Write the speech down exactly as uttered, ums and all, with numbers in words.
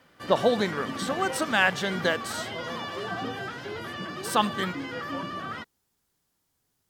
the holding room. So let's imagine that something